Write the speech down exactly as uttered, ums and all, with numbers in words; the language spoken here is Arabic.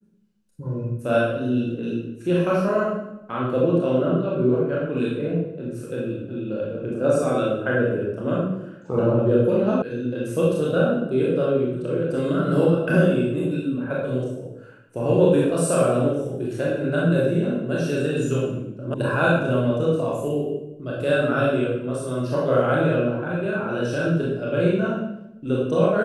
مم. فال... ال... في حشرة، عنكبوت او نملة، بيروح ياكل الايه الف... ال... ال... بيتغذى على الحاجة دي، تمام. لما تمام. بياكلها ال- الفطر ده بيقدر بطريقة ما ان هو يتنقل لحد مخه، فهو بيأثر على مخه، بيخلي النملة دي ماشية زي الزومبي، تمام، لحد لما تطلع فوق مكان عالي، مثلا شجرة عالية ولا حاجة، علشان تبقى باينة للطائر